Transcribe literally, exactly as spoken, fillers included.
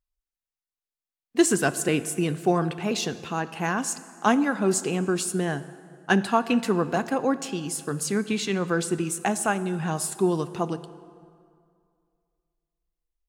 This is Upstate's The Informed Patient podcast. I'm your host, Amber Smith. I'm talking to Rebecca Ortiz from Syracuse University's S I Newhouse School of Public